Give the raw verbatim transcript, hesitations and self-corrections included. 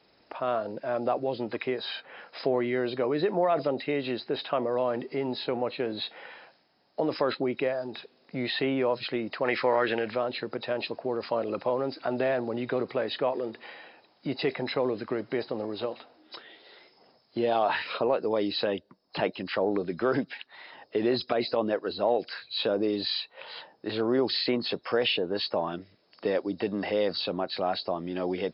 pan. Um, that wasn't the case four years ago. Is it more advantageous this time around in so much as on the first weekend you see obviously twenty-four hours in advance your potential quarter-final opponents, and then when you go to play Scotland, you take control of the group based on the result? Yeah, I like the way you say take control of the group. It is based on that result. So there's there's a real sense of pressure this time that we didn't have so much last time. You know, we had